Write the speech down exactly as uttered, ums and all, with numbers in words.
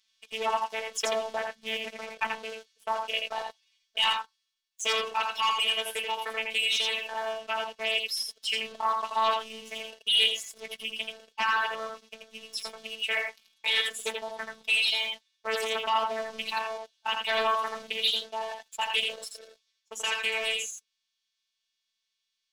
Fermentation of grapes to alcohol using yeast, which we can add or we can use from nature, and simple fermentation. For example, we have a parallel fermentation that sake goes through. So sake is